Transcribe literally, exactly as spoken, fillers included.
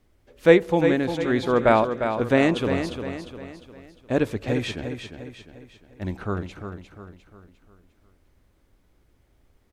Faithful ministries are about evangelism, edification, and encouragement.